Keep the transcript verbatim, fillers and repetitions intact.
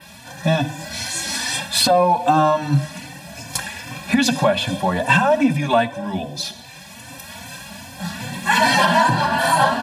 Yeah. So, um, here's a question for you. How many of you like rules?